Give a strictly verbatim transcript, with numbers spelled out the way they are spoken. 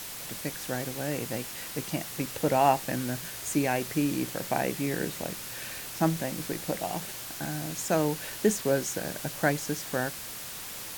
to fix right away. They they can't be put off in the C I P for five years like some things we put off. Uh, so this was a, a crisis for our